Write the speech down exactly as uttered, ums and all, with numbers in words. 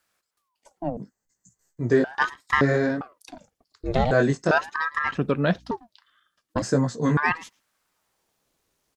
de, de la lista. Retorna esto. Hacemos un